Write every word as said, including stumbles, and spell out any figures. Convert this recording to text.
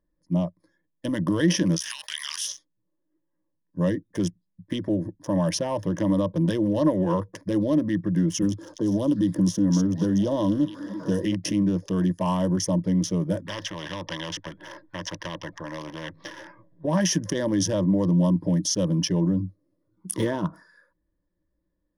It's not. Immigration is helping us, right? 'Cause people from our South are coming up and they wanna work, they wanna be producers, they wanna be consumers, they're young, they're eighteen to thirty-five or something, so that that's really helping us, but that's a topic for another day. Why should families have more than one point seven children? Yeah.